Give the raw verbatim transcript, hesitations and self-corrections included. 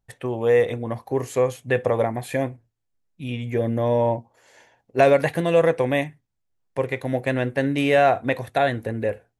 estuve en unos cursos de programación y yo no, la verdad es que no lo retomé porque como que no entendía, me costaba entender.